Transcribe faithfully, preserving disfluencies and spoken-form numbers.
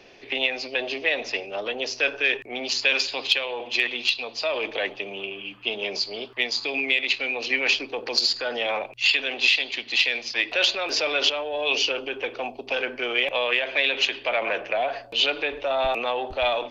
pieniędzy będzie więcej, no ale niestety ministerstwo chciało obdzielić no, cały kraj tymi pieniędzmi, więc tu mieliśmy możliwość tylko pozyskania siedemdziesiąt tysięcy. Też nam zależało, żeby te komputery były o jak najlepszych parametrach, żeby ta nauka